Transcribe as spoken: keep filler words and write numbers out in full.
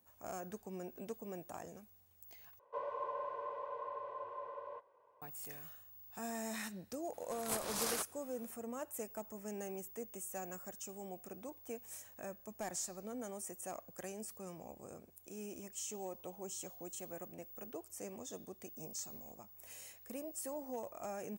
документально. До обов'язкової інформації, яка повинна міститися на харчовому продукті, по-перше, воно наноситься українською мовою. І якщо того ще хоче виробник продукції, може бути інша мова. Крім цього, інформація